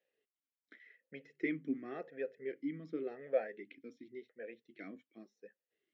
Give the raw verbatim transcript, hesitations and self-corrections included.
Mit Tempomat wird mir immer so langweilig, dass ich nicht mehr richtig aufpasse.